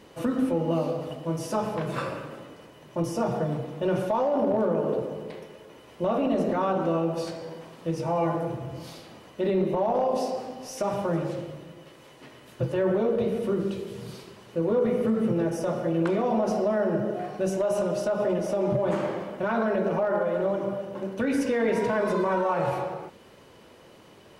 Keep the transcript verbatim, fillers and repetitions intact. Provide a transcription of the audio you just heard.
Fruitful love when suffering, when suffering. In a fallen world, loving as God loves is hard. It involves suffering. But there will be fruit. There will be fruit from that suffering. And we all must learn this lesson of suffering at some point. And I learned it the hard way. You know, the three scariest times of my life.